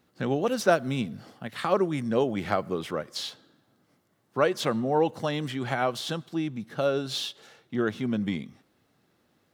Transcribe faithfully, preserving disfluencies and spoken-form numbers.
Say, well, what does that mean? Like, how do we know we have those rights? Rights are moral claims you have simply because you're a human being.